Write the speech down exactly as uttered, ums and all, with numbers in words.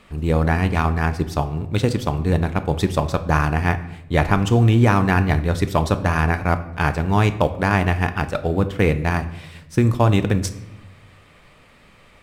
เดียวนะยาวนานสิบสองไม่ใช่สิบสองเดือนนะครับผมสิบสองสัปดาห์นะฮะอย่าทำช่วงนี้ยาวนานอย่างเดียวสิบสองสัปดาห์นะครับอาจจะง่อยตกได้นะฮะอาจจะโอเวอร์เทรดได้ซึ่งข้อนี้จะเป็น